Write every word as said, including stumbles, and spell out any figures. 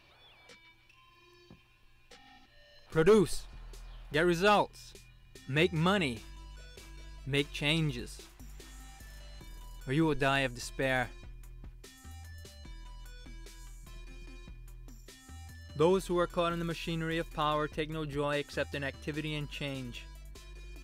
Produce. Get results. Make money. Make changes. Or you will die of despair. Those who are caught in the machinery of power take no joy except in activity and change.